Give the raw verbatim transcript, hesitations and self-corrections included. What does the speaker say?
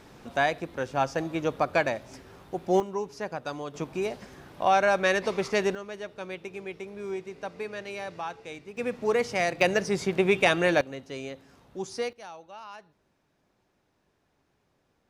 बताया कि प्रशासन की जो पकड़ है वो पूर्ण रूप से ख़त्म हो चुकी है। और मैंने तो पिछले दिनों में जब कमेटी की मीटिंग भी हुई थी तब भी मैंने यह बात कही थी कि भी पूरे शहर के अंदर सीसीटीवी कैमरे लगने चाहिए। उससे क्या होगा, आज